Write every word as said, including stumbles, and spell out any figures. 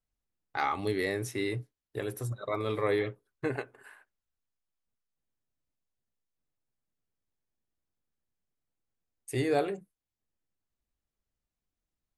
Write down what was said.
Ah, muy bien, sí. Ya le estás agarrando el rollo. Sí, dale.